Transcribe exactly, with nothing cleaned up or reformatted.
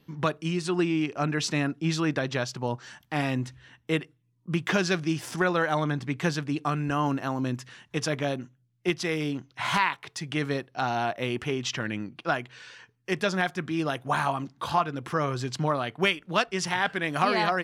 but easily understand, easily digestible, and it because of the thriller element, because of the unknown element, it's like a it's a hack to give it uh, a page turning like. It doesn't have to be like, wow, I'm caught in the prose. It's more like, wait, what is happening? Hurry, yeah. hurry.